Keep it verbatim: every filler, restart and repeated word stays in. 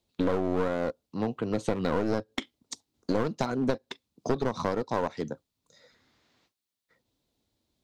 لو ممكن مثلا اقول لك، لو انت عندك قدرة خارقة واحدة